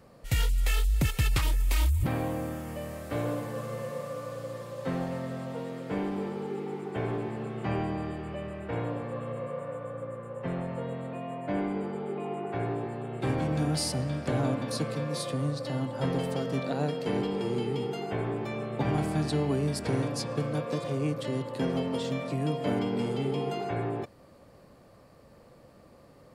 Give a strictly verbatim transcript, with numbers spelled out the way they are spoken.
Sundown, I'm stuck in this strange town. How the fuck did I get here? All my friends are wasted, sipping up that hatred. Girl, I'm wishing you were near.